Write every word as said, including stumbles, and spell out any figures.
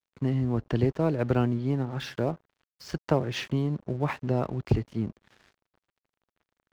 اثنين والثلاثة. العبرانيين عشرة ستة وعشرين وواحدة وثلاثين.